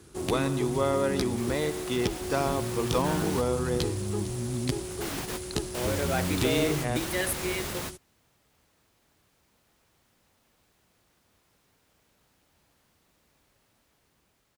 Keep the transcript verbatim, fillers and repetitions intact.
When you worry, you make it double. Don't worry. और बाकी तो टीचर्स के तो